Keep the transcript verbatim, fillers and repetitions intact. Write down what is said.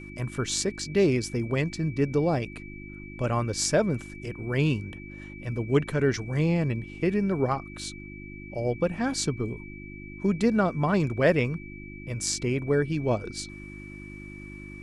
and for six days they went and did the like. But on the seventh it rained, and the woodcutters ran and hid in the rocks, all but Hassebu, who did not mind wetting, and stayed where he was.